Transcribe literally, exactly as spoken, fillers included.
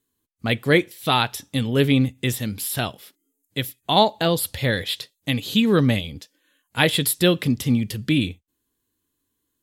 My great thought in living is himself. If all else perished and he remained, I should still continue to be.